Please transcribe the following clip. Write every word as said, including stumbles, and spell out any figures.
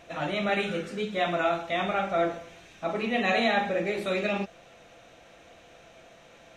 அதே மாதிரி HD camera, camera card அப்படின்னு நிறைய ஆப் இருக்கு. ஸோ இதில்